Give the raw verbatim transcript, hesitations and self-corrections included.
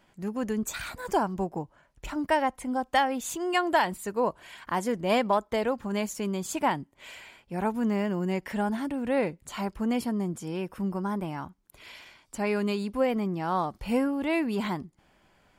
누구 눈치 하나도 안 보고 평가 같은 거 따위 신경도 안 쓰고 아주 내 멋대로 보낼 수 있는 시간. 여러분은 오늘 그런 하루를 잘 보내셨는지 궁금하네요. 저희 오늘 이 부에는요, 배우를 위한